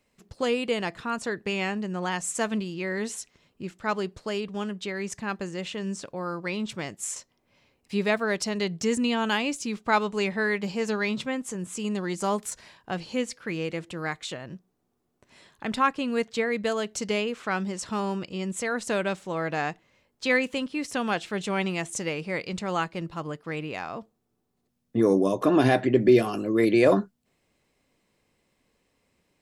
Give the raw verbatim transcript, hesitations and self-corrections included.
Played in a concert band in the last seventy years, you've probably played one of Jerry's compositions or arrangements. If you've ever attended Disney on Ice, you've probably heard his arrangements and seen the results of his creative direction. I'm talking with Jerry Billick today from his home in Sarasota, Florida. Jerry, thank you so much for joining us today here at Interlochen Public Radio. You're welcome. I'm happy to be on the radio.